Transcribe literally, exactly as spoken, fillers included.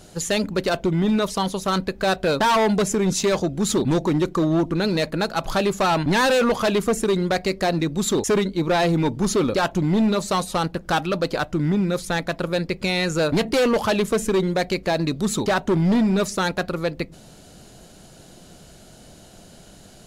cinq ba ci atum mille neuf cent soixante-quatre taawam ba sëriñ Cheikhu Bousso moo ko njëkk a wuutu nag nekk nag ab xalifaam ñaareelu xalifa sëriñ Mbàkke Kande Bousso sëriñ Ibrahima Bousso la ci atum mille neuf cent soixante-quatre la ba ci atum mille neuf cent quatre-vingt-quinze ñetteelu xalifa sëriñ Mbàkke Kande Bousso ci atum mille neuf cent quatre-vingt